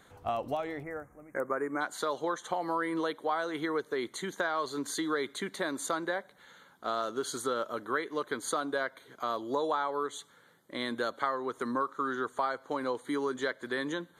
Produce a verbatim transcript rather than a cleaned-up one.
Uh, while you're here, let me... Hey everybody, Matt Sell, Horst Hall Marine, Lake Wylie, here with a two thousand Sea Ray two ten sun deck. Uh, this is a, a great looking sun deck, uh, low hours, and uh, powered with the Mercruiser five point oh fuel injected engine.